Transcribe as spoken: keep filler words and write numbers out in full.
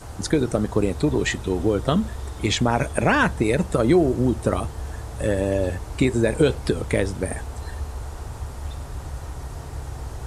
ez között, amikor én tudósító voltam, és már rátért a jó útra kétezer-öttől kezdve